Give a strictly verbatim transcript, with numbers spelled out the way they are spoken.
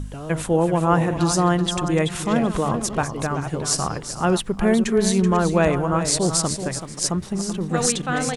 Therefore, when I had designed to be a final glance back down the hillside, I was preparing to resume my way when I saw something, something that arrested me.